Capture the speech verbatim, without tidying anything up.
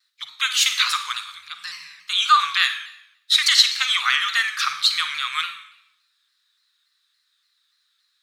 육백오십오 건이거든요. 네. 근데 이 가운데 실제 집행이 완료된 감치 명령은